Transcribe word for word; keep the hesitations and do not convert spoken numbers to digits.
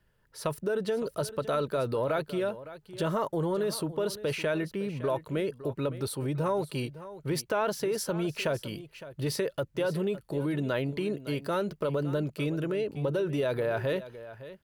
सफदरजंग अस्पताल का दौरा किया, जहां उन्होंने सुपर स्पेशलिटी ब्लॉक में उपलब्ध सुविधाओं की विस्तार से समीक्षा की, जिसे अत्याधुनिक कोविड नाइनटीन एकांत प्रबंधन केंद्र में बदल दिया गया है।